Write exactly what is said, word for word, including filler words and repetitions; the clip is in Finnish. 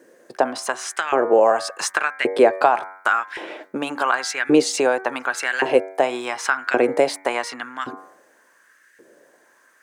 tämmöistä Star Wars-strategiakarttaa, minkälaisia missioita, minkälaisia lähettäjiä, sankarin testejä sinne mahtuu.